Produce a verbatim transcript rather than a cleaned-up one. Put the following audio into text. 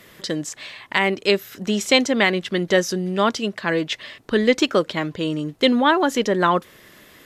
And if the centre management does not encourage political campaigning, then why was it allowed?